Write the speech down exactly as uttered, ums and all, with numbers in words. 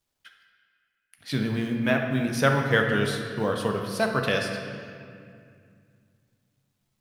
Excuse me, we met we meet several characters who are sort of separatist